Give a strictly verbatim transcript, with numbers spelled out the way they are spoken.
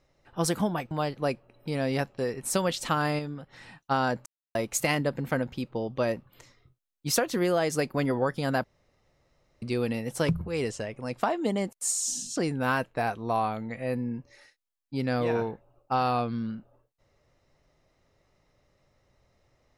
I was like, oh my, my like, you know, you have to, it's so much time uh, to like stand up in front of people. But you start to realize like when you're working on that, doing it, it's like, wait a second, like five minutes is really not that long. And, you know, yeah. um,